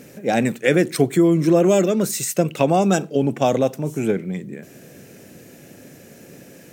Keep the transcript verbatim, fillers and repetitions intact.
Yani evet çok iyi oyuncular vardı ama sistem tamamen onu parlatmak üzerineydi yani.